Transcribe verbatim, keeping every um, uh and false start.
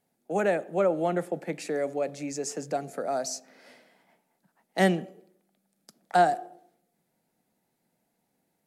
What a, what a wonderful picture of what Jesus has done for us. And uh,